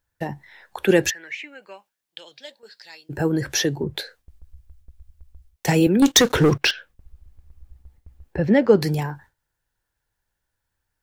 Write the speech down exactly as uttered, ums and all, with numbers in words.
które przenosiły go do odległych krain pełnych przygód. Tajemniczy klucz. Pewnego dnia